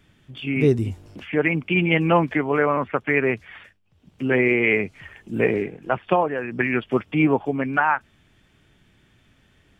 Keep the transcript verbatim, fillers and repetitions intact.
Vedi. Fiorentini e non, che volevano sapere le, le, la storia del Brivio Sportivo, come nacque,